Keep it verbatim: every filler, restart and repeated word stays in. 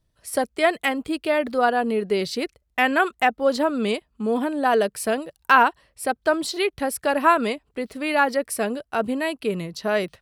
सत्यन एंथिकैड द्वारा निर्देशित एनम एपोझममे मोहनलालक सङ्ग आ सप्तमश्री ठस्करहामे पृथ्वीराजक सङ्ग अभिनय कयने छथि।